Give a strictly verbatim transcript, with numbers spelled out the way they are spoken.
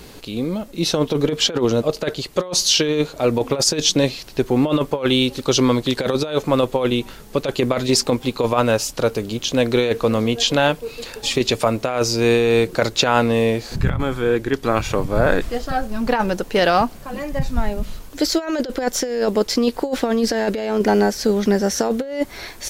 I są to gry przeróżne, od takich prostszych albo klasycznych typu Monopoly, tylko że mamy kilka rodzajów Monopoly, po takie bardziej skomplikowane, strategiczne gry, ekonomiczne, w świecie fantasy, karcianych. Gramy w gry planszowe. Pierwszy raz z nią gramy dopiero. Kalendarz Majów. Wysyłamy do pracy robotników, oni zarabiają dla nas różne zasoby,